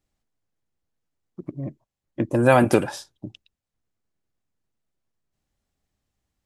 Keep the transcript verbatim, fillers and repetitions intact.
El tren de aventuras.